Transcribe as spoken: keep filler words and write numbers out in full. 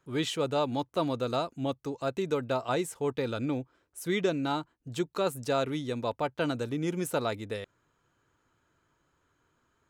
ವಿಶ್ವದ ಮೊತ್ತಮೊದಲ ಮತ್ತು ಅತಿದೊಡ್ಡ ಐಸ್ ಹೋಟೆಲ್ ಅನ್ನು ಸ್ವೀಡನ್‌ನ ಜುಕ್ಕಾಸ್ ಜಾರ್ವಿ ಎಂಬ ಪಟ್ಟಣದಲ್ಲಿ ನಿರ್ಮಿಸಲಾಗಿದೆ.